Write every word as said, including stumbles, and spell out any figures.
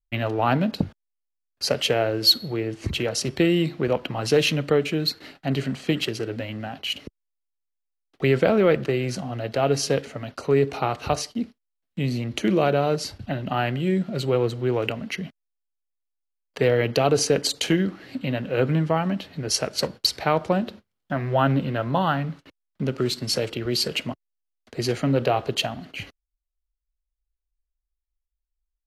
in alignment, such as with G R C P, with optimization approaches, and different features that are being matched. We evaluate these on a dataset from a ClearPath Husky using two LiDARs and an I M U, as well as wheel odometry. There are datasets two in an urban environment in the SATSOPS power plant, and one in a mine in the Bruceton Safety Research Mine. These are from the DARPA Challenge.